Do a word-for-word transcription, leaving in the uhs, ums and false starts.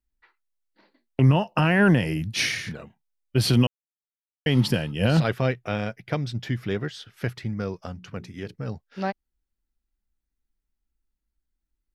Not Iron Age. No. This is not Strange then, yeah? Sci-fi. Uh, it comes in two flavors, fifteen mil and twenty-eight mil. Nice.